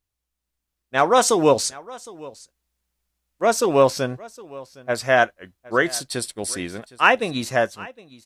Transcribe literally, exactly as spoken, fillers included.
Now, Russell Wilson. Now, Russell Wilson. Russell Wilson, Russell Wilson has had a great statistical great season. Statistical I think he's had some